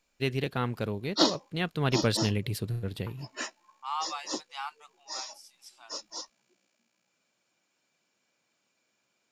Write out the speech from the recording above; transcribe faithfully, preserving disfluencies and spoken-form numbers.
धीरे धीरे काम करोगे तो अपने आप तुम्हारी पर्सनैलिटी सुधर जाएगी। हाँ भाई, मैं ध्यान रखूंगा इस चीज का।